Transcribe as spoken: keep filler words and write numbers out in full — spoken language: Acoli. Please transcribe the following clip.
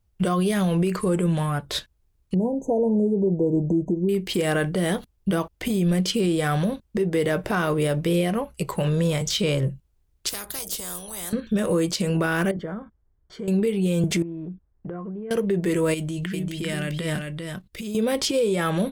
dok yamo bino kodo mot. Nen calo ngec dong obedo digri pyera dek, dok pii ma tye i yamo bedo apar wi abiro i kom mia acel. Caka i ceng angwen me o i ceng barajo, ceng bi ryeny juu dok lyeto bedo wa i digri pyera dek. Pii ma tye i yamo